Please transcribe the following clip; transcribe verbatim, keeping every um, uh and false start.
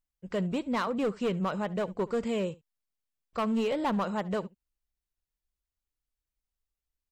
cần biết não điều khiển mọi hoạt động của cơ thể. Có nghĩa là mọi hoạt động